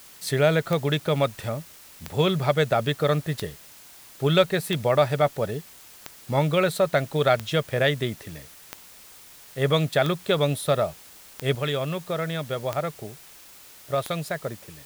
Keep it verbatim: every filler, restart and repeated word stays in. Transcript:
ଶିଳାଲେଖଗୁଡ଼ିକ ମଧ୍ୟ ଭୁଲ୍ ଭାବେ ଦାବି କରନ୍ତି ଯେ ପୁଲକେଶୀ ବଡ଼ ହେବା ପରେ ମଙ୍ଗଳେଶ ତାଙ୍କୁ ରାଜ୍ୟ ଫେରାଇ ଦେଇଥିଲେ ଏବଂ ଚାଲୁକ୍ୟ ବଂଶର ଏଭଳି ଅନୁକରଣୀୟ ବ୍ୟବହାରକୁ ପ୍ରଶଂସା କରିଥିଲେ ।